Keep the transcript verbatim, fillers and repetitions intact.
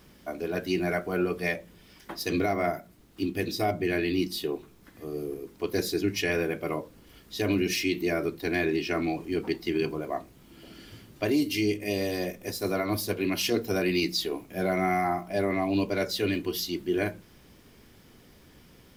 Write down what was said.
il latino era quello che sembrava impensabile all'inizio eh, potesse succedere, però siamo riusciti ad ottenere, diciamo, gli obiettivi che volevamo. Parigi è, è stata la nostra prima scelta dall'inizio, era, una, era una, un'operazione impossibile.